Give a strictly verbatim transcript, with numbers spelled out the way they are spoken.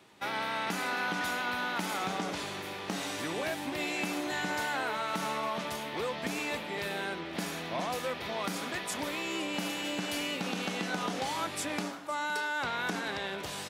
You're with me now, we'll be again. Other points in between, I want to find